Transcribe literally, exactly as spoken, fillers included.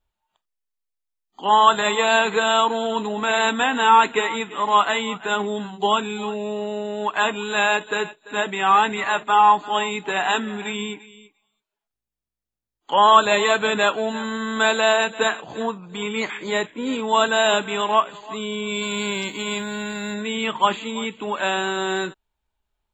قال يا هارون ما منعك إذ رأيتهم ضلوا ألا تتبعني أفعصيت أمري قال يا ابن أم لا تأخذ بلحيتي ولا برأسي إني خشيت أن